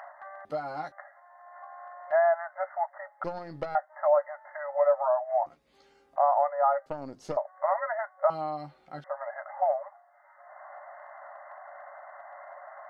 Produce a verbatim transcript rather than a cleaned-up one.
back, and it just will keep going back till I get to whatever I want uh, on the iPhone itself. So I'm going to hit, uh, actually I'm going to hit home.